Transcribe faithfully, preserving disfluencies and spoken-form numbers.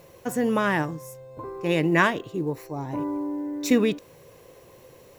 thousand miles, day and night he will fly, to return